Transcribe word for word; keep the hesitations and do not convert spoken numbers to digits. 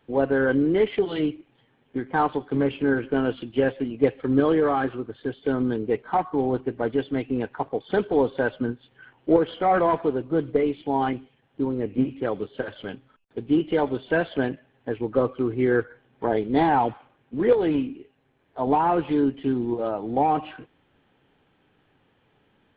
whether initially your council commissioner is going to suggest that you get familiarized with the system and get comfortable with it by just making a couple simple assessments, or start off with a good baseline doing a detailed assessment. The detailed assessment, as we'll go through here right now, really allows you to uh, launch